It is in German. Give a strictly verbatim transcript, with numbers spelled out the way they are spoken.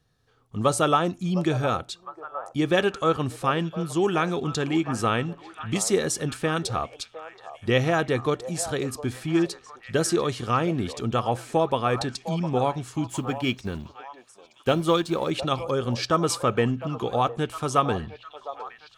und was allein ihm gehört. Ihr werdet euren Feinden so lange unterlegen sein, bis ihr es entfernt habt. Der Herr, der Gott Israels, befiehlt, dass ihr euch reinigt und darauf vorbereitet, ihm morgen früh zu begegnen. Dann sollt ihr euch nach euren Stammesverbänden geordnet versammeln.